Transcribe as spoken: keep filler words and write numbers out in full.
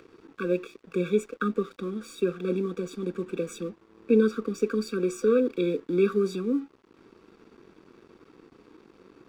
avec des risques importants sur l'alimentation des populations. Une autre conséquence sur les sols est l'érosion.